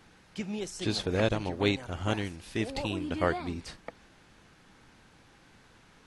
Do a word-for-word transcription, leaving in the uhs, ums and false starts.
Give me a signal. Just for that, I'm gonna wait one hundred fifteen heartbeats.